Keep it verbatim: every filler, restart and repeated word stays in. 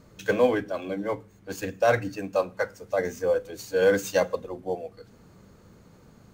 новый там намек, то есть ретаргетинг там как-то так сделать, то есть эр эс и по-другому как.